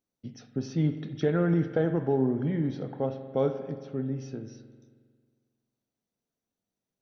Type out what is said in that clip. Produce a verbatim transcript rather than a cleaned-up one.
It received generally favorable reviews across both its releases.